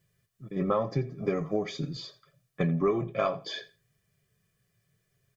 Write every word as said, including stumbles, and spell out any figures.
They mounted their horses and rode out.